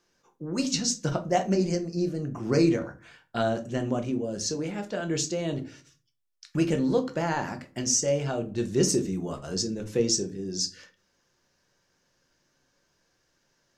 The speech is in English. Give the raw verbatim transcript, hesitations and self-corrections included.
We just thought that made him even greater uh, than what he was. So we have to understand, we can look back and say how divisive he was in the face of his